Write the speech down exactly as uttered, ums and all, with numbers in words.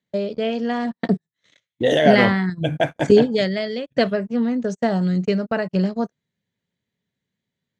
Eh, ella es la Ya ella ganó. la sí, ya es la electa prácticamente, o sea, no entiendo para qué las vota